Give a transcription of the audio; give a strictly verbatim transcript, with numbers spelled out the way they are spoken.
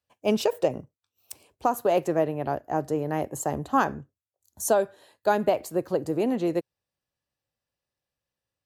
and shifting. Plus, we're activating our, our D N A at the same time. So going back to the collective energy, the